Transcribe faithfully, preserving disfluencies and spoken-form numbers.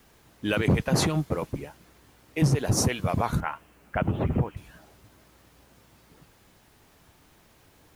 La vegetación propia es de la selva baja caducifolia.